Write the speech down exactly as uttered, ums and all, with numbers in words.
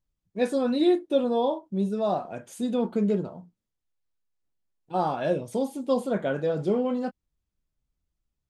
え、そのにリットルの水は、あ水道を汲んでるの？ああ、いやでもそうするとおそらくあれでは常温になって、